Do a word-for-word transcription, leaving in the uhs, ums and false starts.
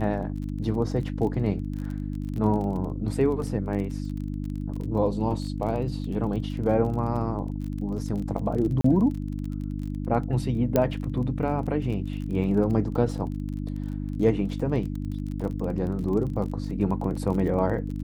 É, de você, tipo, que nem. No, não sei você, mas os nossos pais geralmente tiveram uma, assim, um trabalho duro pra conseguir dar, tipo, tudo pra, pra gente. E ainda uma educação. E a gente também, trabalhando duro pra conseguir uma condição melhor